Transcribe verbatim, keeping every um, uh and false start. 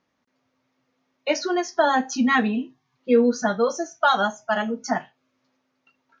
Es un espadachín hábil que usa dos espadas para luchar.